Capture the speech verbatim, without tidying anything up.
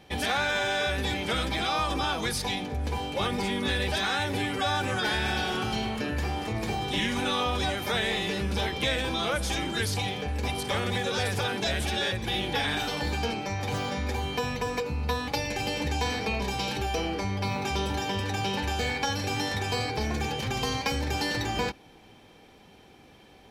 Tired and drinking all of my whiskey, one too many times you run around. You and all your friends are getting much too risky. It's gonna be the last time that you let me down.